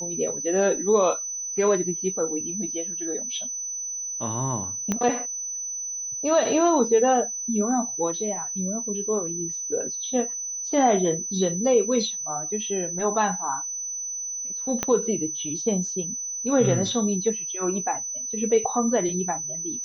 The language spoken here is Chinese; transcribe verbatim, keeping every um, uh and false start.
一点。我觉得如果给我这个机会，我一定会接受这个永生，哦，因为因为因为我觉得你永远活着呀，你永远活着多有意思。就是现在人人类为什么就是没有办法突破自己的局限性？因为人的嗯寿命就是只有一百年，就是被框在这一百年里。